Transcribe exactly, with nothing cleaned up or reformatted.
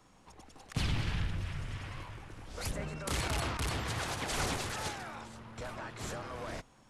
We're taking those. Get back, is on the way.